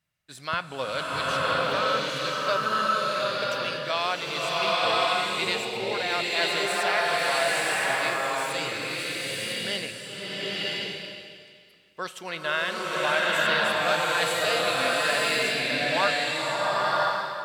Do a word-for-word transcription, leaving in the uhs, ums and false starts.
This is my blood, which confirms the covenant between God and his people. It is poured out as a sacrifice to forgive the sins of many. Verse twenty-nine, the Bible says, but I say to you, that is, Mark